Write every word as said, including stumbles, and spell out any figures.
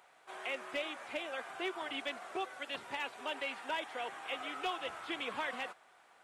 and Dave Taylor, they weren't even booked for this past Monday's Nitro, and you know that Jimmy Hart had